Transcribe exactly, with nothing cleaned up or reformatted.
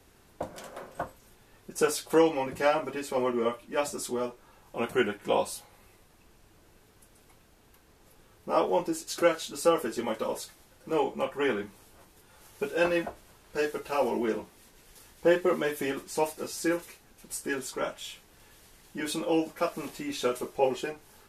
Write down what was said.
It says chrome on the can, but this one will work just as well on acrylic glass. Now, won't this scratch the surface, you might ask? No, not really. But any paper towel will. Paper may feel soft as silk, but still scratch. Use an old cotton t-shirt for polishing,